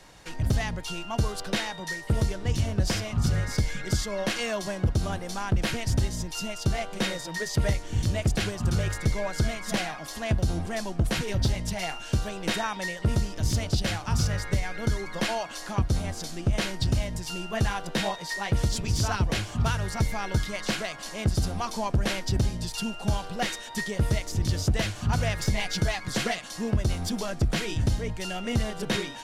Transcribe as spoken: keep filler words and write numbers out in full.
and fabricate. My words collaborate, formulating a sentence. It's all ill when the blunt in mind invents this intense mechanism. Respect next to wisdom makes the gods mental. Unflammable, grammable, feel gentile. Reigning dominant, leave me essential. I sense down, don't know the art comprehensively. Energy enters me when I depart. It's like sweet sorrow. Mottos I follow, catch wreck. Answers to my comprehension be just too complex to get vexed and just step. I'd rather snatch a rapper's rap, ruin it to a degree, breaking them in a debris.